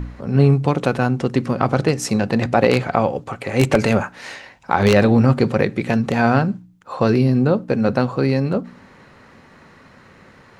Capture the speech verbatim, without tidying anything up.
No importa tanto tipo, aparte si no tenés pareja, o porque ahí está el tema. Había algunos que por ahí picanteaban, jodiendo, pero no tan jodiendo.